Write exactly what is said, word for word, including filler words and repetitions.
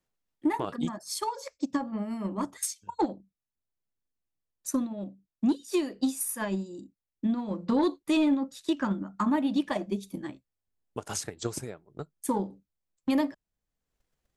なんか、まあ、い正直多分、私も、その、にじゅういっさいの童貞の危機感があまり理解できてない。まあ確かに女性やもんな。そう。いや、なんか、